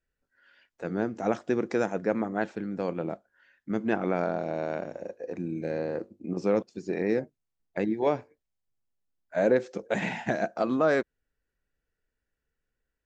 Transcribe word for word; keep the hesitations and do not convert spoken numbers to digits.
تمام، تعالَ اختبر كده هتجمّع معايا الفيلم ده والّا لأ، مبني على ال النظريات الفيزيائية أيوه. عرفته الله ي